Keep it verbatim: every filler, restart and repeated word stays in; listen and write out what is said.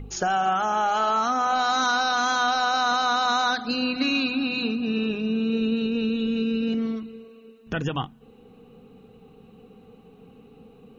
साइलीन। तर्जमा,